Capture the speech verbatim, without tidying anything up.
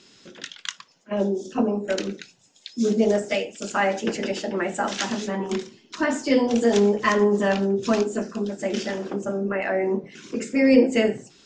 Um, coming from within a state society tradition myself, I have many questions and, and um, points of conversation from some of my own experiences